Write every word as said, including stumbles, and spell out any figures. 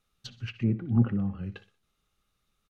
Es besteht Unklarheit.